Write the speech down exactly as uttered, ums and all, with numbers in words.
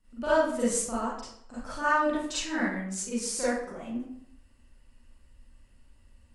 Above the spot, a cloud of terns is circling.